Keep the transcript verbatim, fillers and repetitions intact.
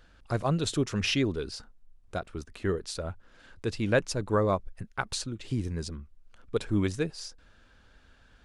I've understood from Shielders, that was the curate, sir, that he lets her grow up in absolute heathenism. But who is this?